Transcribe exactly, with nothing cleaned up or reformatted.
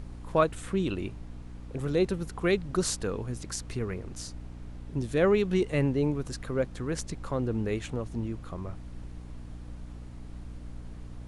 quite freely, and related with great gusto his experience, invariably ending with his characteristic condemnation of the newcomer.